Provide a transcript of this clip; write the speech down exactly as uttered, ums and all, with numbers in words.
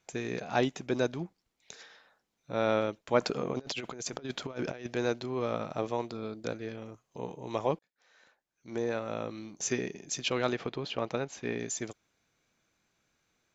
c'était Aït Benadou. Euh, pour être honnête, je ne connaissais pas du tout Aït Benadou euh, avant de- d'aller euh, au, au Maroc. Mais euh, c'est, si tu regardes les photos sur Internet, c'est c'est